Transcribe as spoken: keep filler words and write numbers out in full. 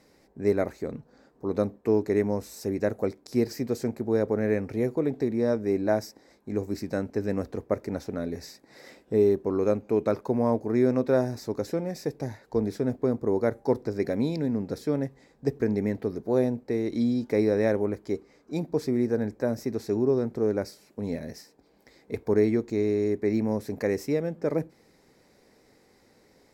de la región. Por lo tanto, queremos evitar cualquier situación que pueda poner en riesgo la integridad de las y los visitantes de nuestros parques nacionales. Eh, por lo tanto, tal como ha ocurrido en otras ocasiones, estas condiciones pueden provocar cortes de camino, inundaciones, desprendimientos de puentes y caída de árboles que imposibilitan el tránsito seguro dentro de las unidades. Es por ello que pedimos encarecidamente respeto